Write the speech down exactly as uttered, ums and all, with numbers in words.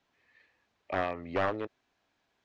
um, young